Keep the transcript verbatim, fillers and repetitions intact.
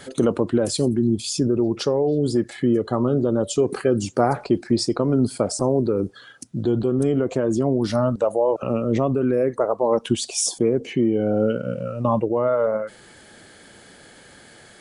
que la population bénéficie de d'autres choses et puis il y a quand même de la nature près du parc et puis c'est comme une façon de, de donner l'occasion aux gens d'avoir un genre de legs par rapport à tout ce qui se fait puis euh, un endroit... Euh,